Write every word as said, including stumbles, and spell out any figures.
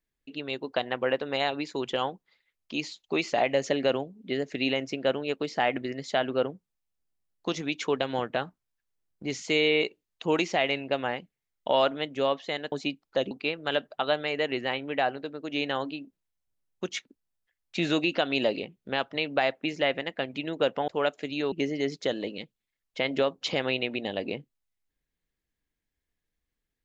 कि मेरे को करना पड़े, तो मैं अभी सोच रहा हूँ कि इस- कोई साइड हसल करूँ, जैसे फ्रीलांसिंग करूँ या कोई साइड बिजनेस चालू करूँ, कुछ भी छोटा मोटा, जिससे थोड़ी साइड इनकम आए। और मैं जॉब से है ना उसी तरीके, मतलब अगर मैं इधर रिजाइन भी डालूं तो मेरे को ये ना हो कि कुछ चीजों की कमी लगे, मैं अपनी बाई पीस लाइफ है ना कंटिन्यू कर पाऊँ थोड़ा फ्री होके से जैसे चल रही है, चाहे जॉब छह महीने भी ना लगे।